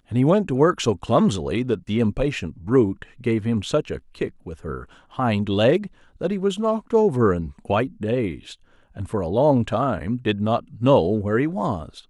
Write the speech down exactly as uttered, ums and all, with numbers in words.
and he went to work so clumsily that the impatient brute gave him such a kick with her hind leg that he was knocked over and quite dazed, and for a long time did not know where he was.